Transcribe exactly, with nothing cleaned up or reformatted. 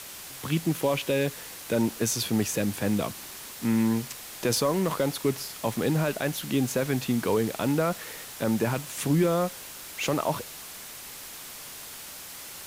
Briten vorstelle, dann ist es für mich Sam Fender. Der Song, noch ganz kurz auf den Inhalt einzugehen, seventeen Going Under, ähm, der hat früher schon auch